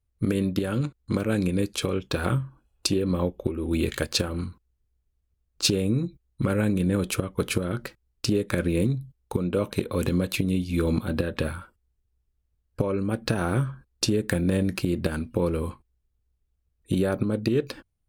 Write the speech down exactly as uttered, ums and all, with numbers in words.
Min dyang ma rangine col tar tye ma okulu wiye ka cam. Ceng ma rangine ocwak ocwak tye ka ryeny kun dok i ode ma cwinye yom adada. Pol matar tye ka nen ki dan polo. Yat madit